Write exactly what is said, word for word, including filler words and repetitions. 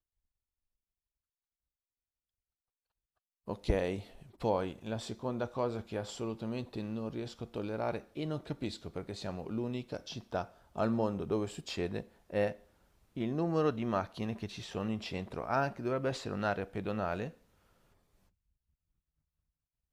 Ok, poi la seconda cosa che assolutamente non riesco a tollerare e non capisco perché siamo l'unica città al mondo dove succede è il numero di macchine che ci sono in centro. Anche dovrebbe essere un'area pedonale.